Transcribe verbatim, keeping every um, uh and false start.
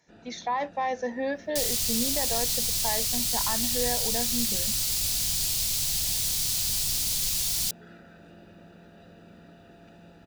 Die Schreibweise Hövel ist die niederdeutsche Bezeichnung für Anhöhe oder Hügel.